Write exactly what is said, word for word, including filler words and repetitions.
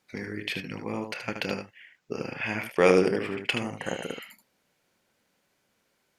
married to Noel Tata, the half-brother of Ratan Tata.